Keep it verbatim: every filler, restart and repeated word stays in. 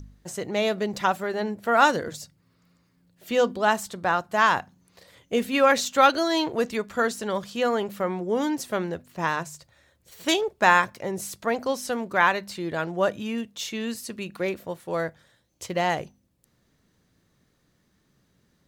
It may have been tougher than for others. Feel blessed about that. If you are struggling with your personal healing from wounds from the past, think back and sprinkle some gratitude on what you choose to be grateful for today.